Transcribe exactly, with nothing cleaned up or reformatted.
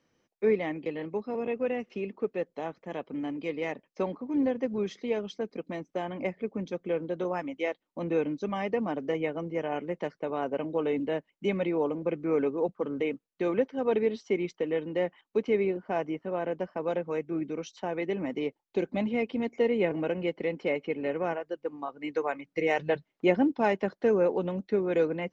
Öýlen gelen bu habara göre Fil Köpetdağ tarapyndan gelýär. Soňky günlerde güýçli ýagyşlar Türkmenistanyň ähli künçeklerinde dowam edýär. on dördünji maýda marda ýagyn ýararly Taxtabazyryň golaýynda demir ýoluň bir bölegi opuruldy. Döwlet habar beriş serişdelerinde bu tebigi hadise barada habar we duýduruş çap edilmedi. Türkmen häkimetleri ýagmyryň getiren täsirleri barada dymmagyny dowam etdirýärler. Ýagyn paýtagty we onuň töweregine